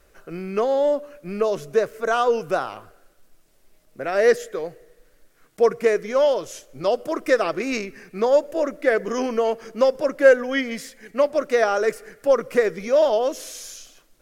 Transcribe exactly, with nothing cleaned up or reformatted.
no nos defrauda. Verá esto, porque Dios, no porque David, no porque Bruno, no porque Luis, no porque Alex, porque Dios